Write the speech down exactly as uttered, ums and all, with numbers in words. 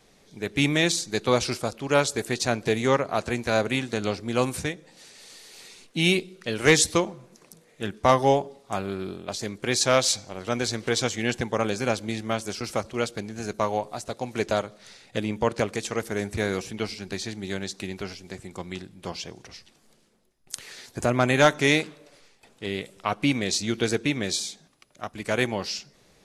de pymes de todas sus facturas de fecha anterior a treinta de abril del dos mil once y el resto, el pago a las empresas, a las grandes empresas y uniones temporales de las mismas de sus facturas pendientes de pago hasta completar el importe al que he hecho referencia de doscientos ochenta y seis millones quinientos sesenta y cinco mil dos euros. De tal manera que eh, a pymes y U T E s de pymes aplicaremos